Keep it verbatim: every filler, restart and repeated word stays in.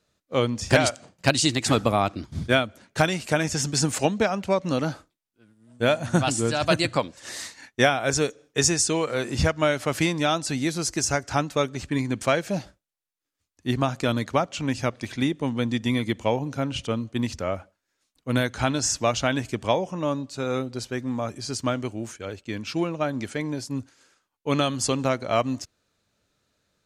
Und kann, ja, ich, kann ich dich nächstes Mal beraten. Ja, kann ich, kann ich das ein bisschen fromm beantworten, oder? Ja. Was da bei dir kommt. Ja, also es ist so, ich habe mal vor vielen Jahren zu Jesus gesagt, handwerklich bin ich eine Pfeife. Ich mache gerne Quatsch und ich habe dich lieb und wenn die Dinge gebrauchen kannst, dann bin ich da. Und er kann es wahrscheinlich gebrauchen und äh, deswegen ist es mein Beruf. Ja, ich gehe in Schulen rein, Gefängnissen und am Sonntagabend